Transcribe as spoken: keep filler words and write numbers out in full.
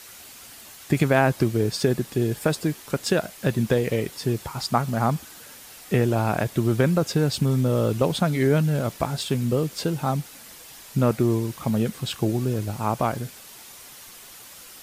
Det kan være, at du vil sætte det første kvarter af din dag af til bare at snakke med ham, eller at du vil vente dig til at smide noget lovsang i ørerne og bare synge med til ham, når du kommer hjem fra skole eller arbejde.